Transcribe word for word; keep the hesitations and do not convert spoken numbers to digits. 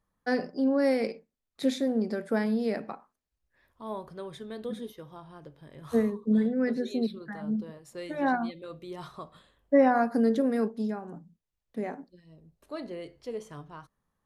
嗯，因为这是你的专业吧？哦，可能我身边都是学画画的朋友，对，可能因为都是这是你的艺术的，专业。对，所以就是你对呀，也没有必要。对呀，可能就没有必要嘛。对呀。对，不过你这这个想法。